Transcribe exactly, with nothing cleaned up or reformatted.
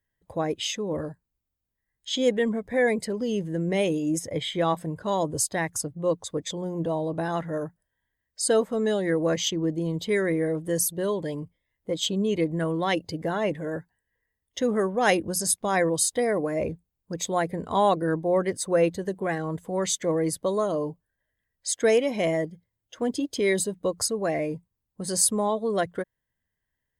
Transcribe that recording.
quite sure. She had been preparing to leave the maze, as she often called the stacks of books which loomed all about her. So familiar was she with the interior of this building that she needed no light to guide her. To her right was a spiral stairway, which like an auger bored its way to the ground four stories below. Straight ahead, twenty tiers of books away, was a small electric